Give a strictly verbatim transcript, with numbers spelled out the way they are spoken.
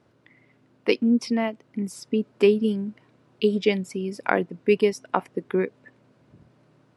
The Internet and speed dating agencies are the biggest of the group.